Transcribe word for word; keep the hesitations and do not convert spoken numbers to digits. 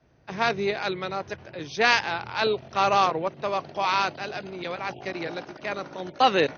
هذه المناطق جاء القرار والتوقعات الأمنية والعسكرية التي كانت تنتظر